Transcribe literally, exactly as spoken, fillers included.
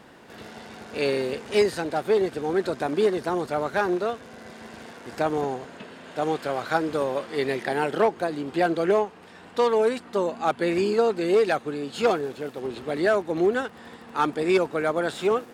Eh, en Santa Fe en este momento también estamos trabajando, estamos, estamos trabajando en el canal Roca, limpiándolo. Todo esto a pedido de la jurisdicción, ¿no es cierto? Municipalidad o comuna han pedido colaboración